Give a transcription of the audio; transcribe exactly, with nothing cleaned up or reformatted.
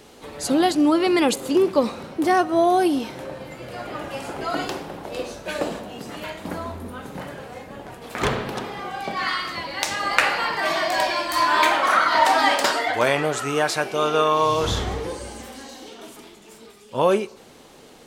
Son las nueve menos cinco. Ya voy. Buenos días a todos. Hoy